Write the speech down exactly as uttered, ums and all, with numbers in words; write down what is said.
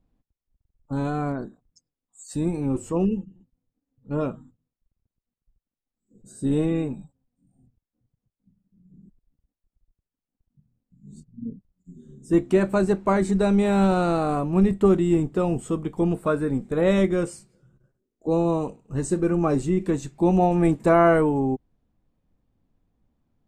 Ah, sim, eu sou um. Ah, sim. Você quer fazer parte da minha monitoria, então, sobre como fazer entregas, com receber umas dicas de como aumentar o